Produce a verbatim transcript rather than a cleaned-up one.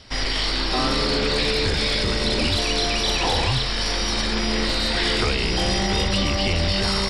水隔辟天下。